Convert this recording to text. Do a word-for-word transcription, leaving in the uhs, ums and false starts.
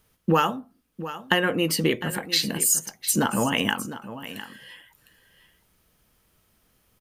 Well, well, I don't need to be a perfectionist. It's not who I am. It's not who I am.